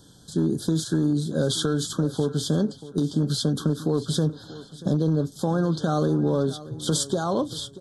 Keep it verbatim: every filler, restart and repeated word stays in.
fisheries uh, surged twenty-four percent, eighteen percent, twenty-four percent, and then the final tally was for scallops.